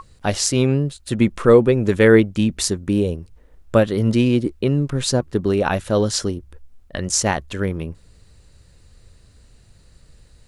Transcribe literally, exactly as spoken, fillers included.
I seemed to be probing the very deeps of being, but indeed, imperceptibly I fell asleep and sat dreaming.